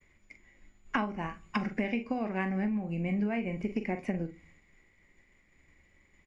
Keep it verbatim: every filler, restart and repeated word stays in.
Hau da, aurpegiko organoen mugimendua identifikatzen dute.